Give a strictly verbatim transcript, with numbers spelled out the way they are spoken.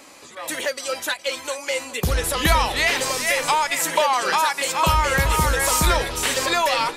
Too heavy on track, ain't no mending. Yo, yes, artist bar, artist bar, slow, slower.